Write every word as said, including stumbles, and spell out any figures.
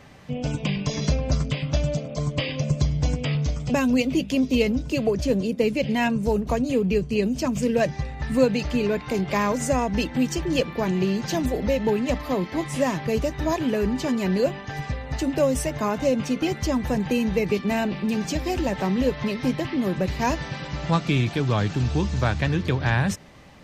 Bà Nguyễn Thị Kim Tiến, cựu Bộ trưởng Y tế Việt Nam vốn có nhiều điều tiếng trong dư luận, vừa bị kỷ luật cảnh cáo do bị quy trách nhiệm quản lý trong vụ bê bối nhập khẩu thuốc giả gây thất thoát lớn cho nhà nước. Chúng tôi sẽ có thêm chi tiết trong phần tin về Việt Nam, nhưng trước hết là tóm lược những tin tức nổi bật khác. Hoa Kỳ kêu gọi Trung Quốc và các nước châu Á